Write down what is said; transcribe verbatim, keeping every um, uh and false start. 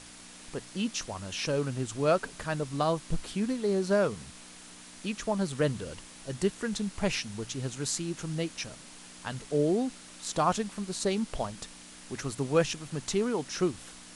But each one has shown in his work a kind of love peculiarly his own. Each one has rendered a different impression which he has received from nature, and all, starting from the same point, which was the worship of material truth,